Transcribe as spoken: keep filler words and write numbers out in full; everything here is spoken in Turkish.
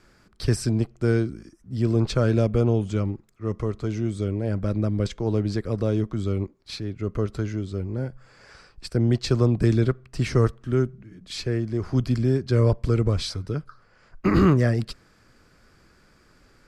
kesinlikle yılın çaylağı ben olacağım röportajı üzerine, yani benden başka olabilecek aday yok üzerine, şey röportajı üzerine işte Mitchell'ın delirip tişörtlü şeyli hoodie'li cevapları başladı. Yani iki